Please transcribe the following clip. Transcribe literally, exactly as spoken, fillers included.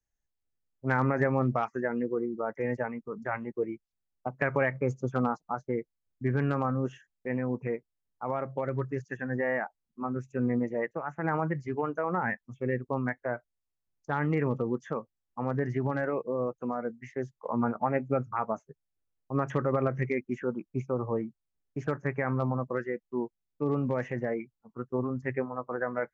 মানে আমরা যেমন বাসে জার্নি করি বা ট্রেনে জার্নি জার্নি করি, একটার পর একটা স্টেশন আসে, বিভিন্ন মানুষ ট্রেনে উঠে, আবার পরবর্তী স্টেশনে যায় মানুষজন নেমে যায়। তো আসলে আমাদের জীবনটাও না আসলে এরকম একটা জার্নির মতো, বুঝছো? আমাদের জীবনেরও আহ, তোমার বিশেষ ক- মানে অনেকগুলো ধাপ আছে। আমরা ছোটবেলা থেকে কিশোর কিশোর হই, কিশোর থেকে আমরা মনে করো যে একটু তরুণ বয়সে যাই, তারপরে তরুণ থেকে মনে করো যে আমরা